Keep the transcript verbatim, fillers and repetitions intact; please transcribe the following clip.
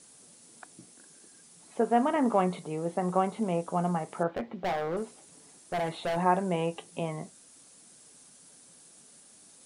So then what I'm going to do is I'm going to make one of my perfect bows that I show how to make in